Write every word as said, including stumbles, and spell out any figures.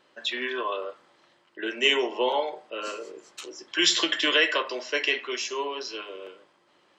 Euh, le nez au vent, euh, c'est plus structuré quand on fait quelque chose. Euh,